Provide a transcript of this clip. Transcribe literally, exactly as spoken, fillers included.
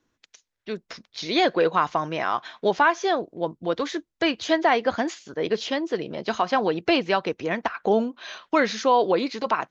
就职业规划方面啊，我发现我我都是被圈在一个很死的一个圈子里面，就好像我一辈子要给别人打工，或者是说我一直都把